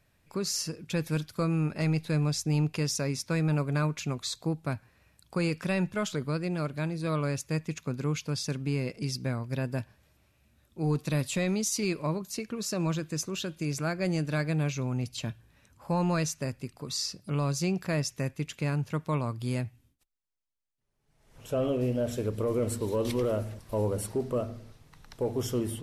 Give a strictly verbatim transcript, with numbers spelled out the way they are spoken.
Kus četvrtkom emitujemo snimke sa istoimenog naučnog skupa koji je krajem prošle godine organizovalo Estetičko društvo Srbije iz Beograda. U trećoj emisiji ovog ciklusa možete slušati izlaganje Dragana Žunića, Homo Esteticus, lozinka estetičke antropologije. Članovi našeg programskog odbora ovoga skupa pokušali su